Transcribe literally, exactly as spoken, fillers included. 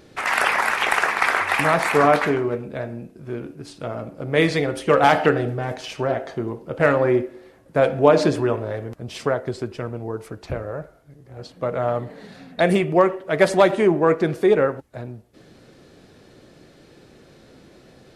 Nosferatu and, and the, this uh, amazing and obscure actor named Max Schreck, who apparently that was his real name, and Schreck is the German word for terror, I guess. But um, and he worked, I guess, like you, worked in theater and.